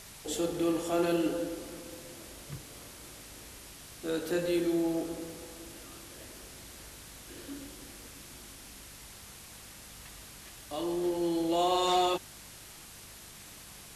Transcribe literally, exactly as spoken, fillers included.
سد الخلل اعتدلوا الله